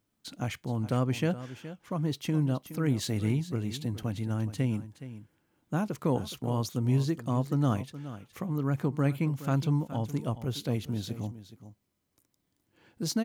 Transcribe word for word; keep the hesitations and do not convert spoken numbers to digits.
Ashbourne, Derbyshire, from his Tuned Up three C D released in twenty nineteen. That, of course, was The Music of the Night from the record-breaking Phantom of the Opera stage musical. This next